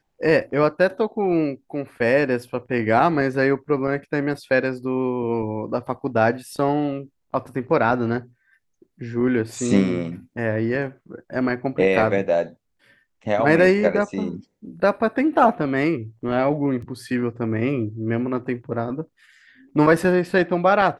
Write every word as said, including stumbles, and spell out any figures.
É, eu até tô com, com férias para pegar, mas aí o problema é que daí minhas férias do, da faculdade são alta temporada, né? Julho, assim, Sim, é, aí é, é mais é complicado. verdade. Mas Realmente, daí cara, dá pra, esse. dá pra tentar também, não é algo impossível também, mesmo na temporada. Não vai ser isso aí tão barato,